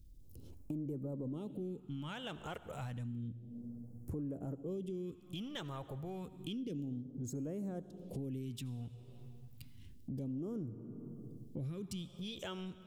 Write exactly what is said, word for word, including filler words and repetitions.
inde baba mako malam ardo adamu pulla ardojo inna mako bo inde mum zulaihat kolejo. Gam non o hauti iyam